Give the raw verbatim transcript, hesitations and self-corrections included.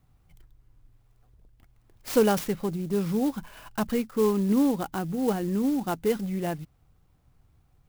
Cela s'est produit deux jours après que Nour Abu al-Nour a perdu la vie.